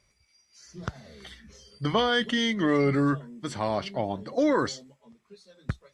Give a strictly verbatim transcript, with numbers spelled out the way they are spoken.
The Viking rudder was harsh on the oars.